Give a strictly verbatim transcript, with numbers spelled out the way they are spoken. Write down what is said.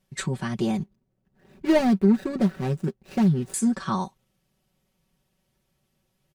出发点。热爱读书的孩子善于思考。